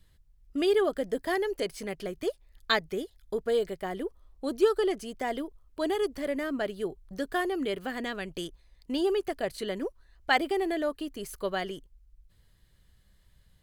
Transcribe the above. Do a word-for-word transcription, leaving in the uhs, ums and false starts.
మీరు ఒక దుకాణం తెరిచినట్లయితే, అద్దె, ఉపయోగకాలు, ఉద్యోగుల జీతాలు, పునరుద్ధరణ మరియు దుకాణం నిర్వహణ వంటి నియమిత ఖర్చులను పరిగణనలోకి తీసుకోవాలి.